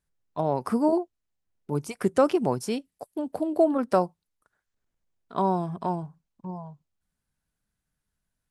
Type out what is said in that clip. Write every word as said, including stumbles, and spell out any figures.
어, 그거 뭐지? 그 떡이 뭐지? 콩, 콩고물떡. 어, 어, 어.